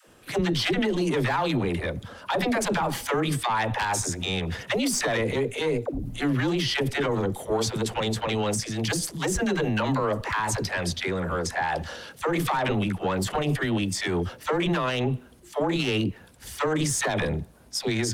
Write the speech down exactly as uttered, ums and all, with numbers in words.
You can legitimately evaluate him. I think that's about thirty-five passes a game. And you said it, it, it, it really shifted over the course of the twenty twenty-one season. Just listen to the number of pass attempts Jalen Hurts had. thirty-five in week one, twenty-three week two, thirty-nine, forty-eight, thirty-seven. So he's